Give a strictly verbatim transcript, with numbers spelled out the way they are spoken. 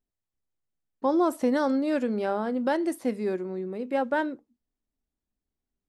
Vallahi seni anlıyorum ya. Hani ben de seviyorum uyumayı. Ya ben